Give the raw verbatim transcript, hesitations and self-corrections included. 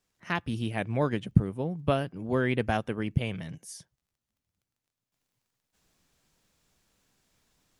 Happy he had mortgage approval, but worried about the repayments.